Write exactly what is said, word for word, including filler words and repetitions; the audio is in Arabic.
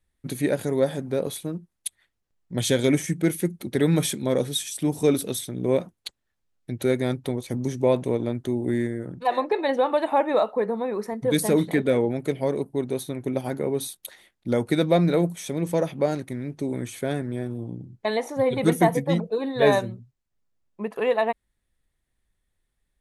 انت في اخر واحد ده اصلا ما شغلوش فيه بيرفكت، وتقريبا ما ش- ما رقصوش سلو خالص اصلا، اللي هو انتوا يا جدعان انتوا ما بتحبوش بعض ولا انتوا ايه؟ لا ممكن بالنسبه لهم برضه الحوار بيبقى awkward، هما بيبقوا center كنت of لسه اقول attention. كده، هو ممكن الحوار اوكورد اصلا كل حاجه، اه بس لو كده بقى من الاول كنتوا تعملوا فرح بقى، لكن انتوا مش فاهم يعني. كان لسه ظاهر لي بنت على البيرفكت تيك توك دي بتقول لازم. بتقول الاغاني